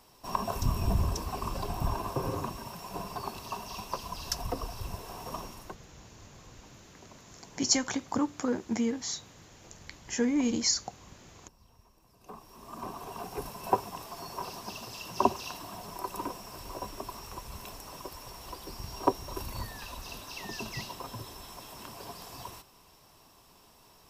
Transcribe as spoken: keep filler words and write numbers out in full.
Видеоклип группы «Вирус». Жую ириску.